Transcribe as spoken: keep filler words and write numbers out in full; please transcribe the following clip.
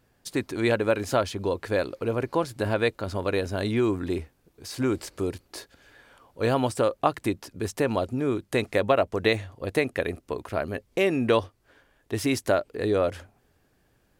Vi hade vernissage igår kväll och det var konstigt den här veckan som var en sån här ljuvlig slutspurt. Och jag måste aktivt bestämma att nu tänker jag bara på det och jag tänker inte på Ukraina. Men ändå, det sista jag gör